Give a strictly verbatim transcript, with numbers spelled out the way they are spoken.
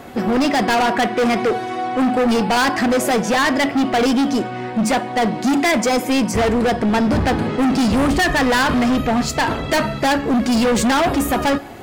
होने का दावा करते हैं तो उनको ये बात हमेशा याद रखनी पड़ेगी कि जब तक गीता जैसे जरूरतमंदों तक उनकी योजना का लाभ नहीं पहुंचता, तब तक उनकी योजनाओं की सफलता